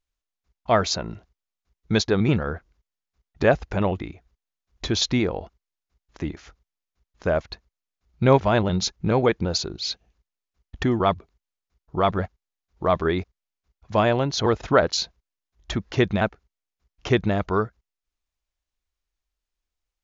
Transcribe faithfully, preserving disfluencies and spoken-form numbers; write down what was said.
arson, misdemeanor, death penalty, to steal, thief, theft, no violence, no witnesses, to rob, robbery, robbery, violence or threats, to kidnap, kidnapper,